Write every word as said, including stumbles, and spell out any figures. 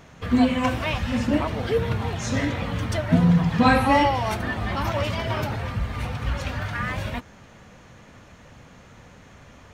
นี่ครับบอยเฟน